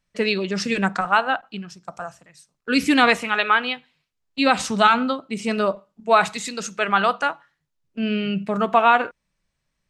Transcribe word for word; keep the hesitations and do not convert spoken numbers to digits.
te digo, yo soy una cagada y no soy capaz de hacer eso. Lo hice una vez en Alemania, iba sudando, diciendo, buah, estoy siendo súper malota mmm, por no pagar